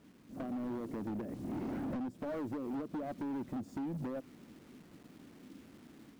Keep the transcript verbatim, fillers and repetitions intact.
primary work every day. And as far as uh, what the operator can see, they have